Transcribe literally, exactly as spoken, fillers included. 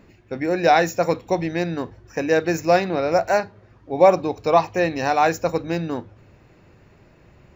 فبيقول لي عايز تاخد كوبي منه تخليها بيز لاين ولا لا، وبرده اقتراح تاني هل عايز تاخد منه